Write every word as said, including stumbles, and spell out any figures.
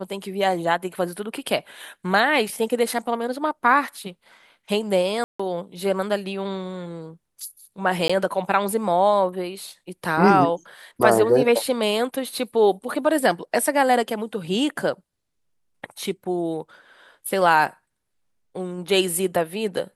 tem que viajar, tem que fazer tudo o que quer. Mas tem que deixar pelo menos uma parte rendendo, gerando ali um, uma renda, comprar uns imóveis e Uhum. tal, Não, fazer é uns verdade. investimentos, tipo, porque, por exemplo, essa galera que é muito rica, tipo, sei lá, um Jay-Z da vida.